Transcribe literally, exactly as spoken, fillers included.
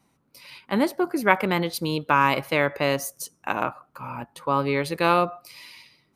And this book was recommended to me by a therapist, oh God, twelve years ago.